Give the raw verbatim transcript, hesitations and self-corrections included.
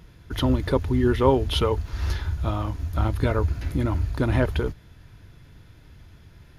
It's only a couple years old, so uh, I've got to, you know, going to have to